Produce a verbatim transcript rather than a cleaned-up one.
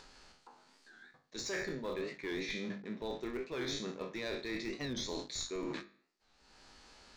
The second modification involved the replacement of the outdated Hensoldt scope.